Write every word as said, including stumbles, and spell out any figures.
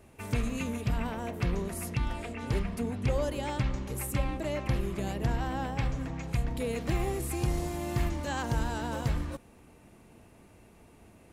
Fijados en tu gloria que siempre brillará, que descienda